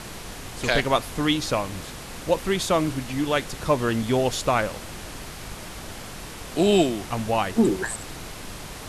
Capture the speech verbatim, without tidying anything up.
So okay. think about three songs. What three songs would you like to cover in your style? Ooh. And why? Ooh.